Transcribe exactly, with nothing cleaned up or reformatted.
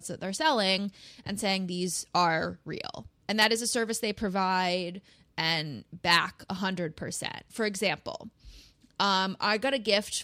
that they're selling and saying these are real. And that is a service they provide and back one hundred percent. For example, um, I got a gift